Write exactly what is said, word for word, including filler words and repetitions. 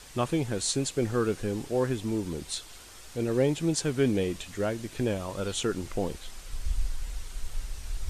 Nothing has since been heard of him or his movements, and arrangements have been made to drag the canal at a certain point.